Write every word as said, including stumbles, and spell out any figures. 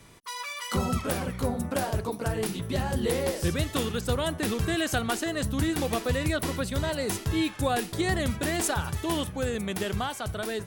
Comprar, comprar, comprar en Lipiales. Eventos, restaurantes, hoteles, almacenes, turismo, papelerías profesionales y cualquier empresa. Todos pueden vender más a través